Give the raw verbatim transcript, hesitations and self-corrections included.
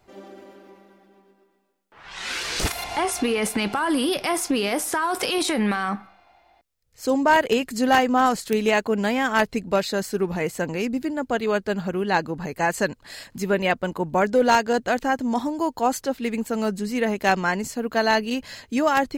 SBS Nepali SBS south एशियनमा सोमबार एक जुलाईमा अस्ट्रेलियाको नयाँ आर्थिक वर्ष शुरू भएसँगै विभिन्न परिवर्तनहरू लागू भएका छन्। जीवनयापनको बढ्दो लागत अर्थात महँगो कस्ट अफ लिभिङसँग जुझिरहेका मानिसहरूका लागि यो आर्थिक